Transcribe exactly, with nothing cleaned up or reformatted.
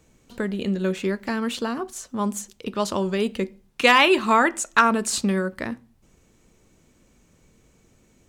die in de logeerkamer slaapt, want ik was al weken keihard aan het snurken.